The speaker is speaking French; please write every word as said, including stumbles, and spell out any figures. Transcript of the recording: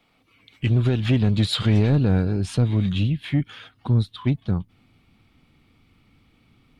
Une nouvelle ville industrielle, Zavoljie, fut construite.